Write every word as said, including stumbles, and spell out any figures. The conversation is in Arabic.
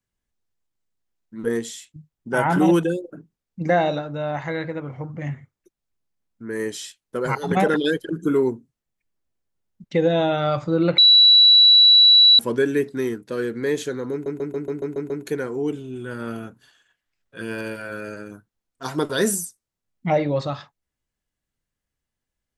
ماشي. ده كلو عمل. ده. لا لا، ده حاجة كده بالحب يعني. ماشي، طب انا كده عمل معايا كام كلو؟ كده. فاضل لك. فاضل لي اتنين. طيب ماشي، انا ممكن ممكن ممكن اقول آه آه احمد عز. ايوه صح.